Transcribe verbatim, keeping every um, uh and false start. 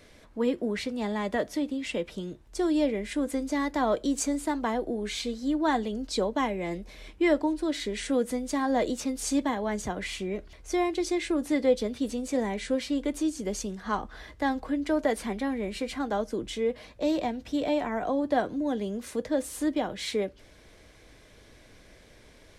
为五十年来的最低水平，就业人数增加到一千三百五十一万零九百人，月工作时数增加了一千七百万小时。虽然这些数字对整体经济来说是一个积极的信号，但昆州的残障人士倡导组织 A M P A R O 的莫林·福特斯表示，